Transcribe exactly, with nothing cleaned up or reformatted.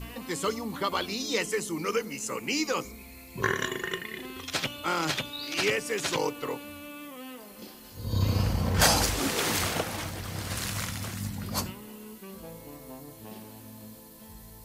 Soy un jabalí y ese es uno de mis sonidos. Ah, y ese es otro.